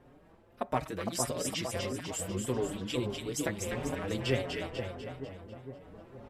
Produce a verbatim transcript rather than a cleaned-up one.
a parte dagli storici che hanno ricostruito l'origine di questa che è una leggenda.